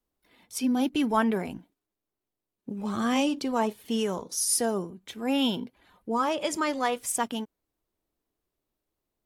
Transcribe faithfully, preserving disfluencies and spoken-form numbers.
So you might be wondering, why do I feel so drained? Why is my life sucking?